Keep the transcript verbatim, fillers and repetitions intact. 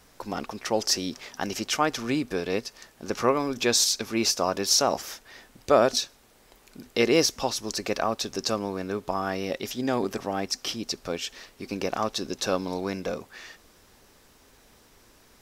Command Control T, and if you try to reboot it, the program will just restart itself. But it is possible to get out of the terminal window by, uh, if you know the right key to push, you can get out of the terminal window.